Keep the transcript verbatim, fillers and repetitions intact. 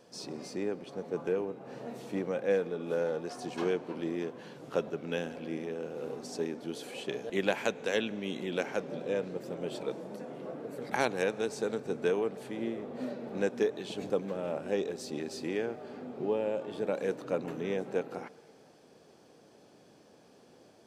السياسية باش نتداول في مآل الاستجواب اللي قدمناه للسيد يوسف الشاهد. إلى حد علمي إلى حد الآن ما ثماش رد. في الحال هذا سنتداول في نتائج ثم هيئة سياسية وإجراءات قانونية تقع.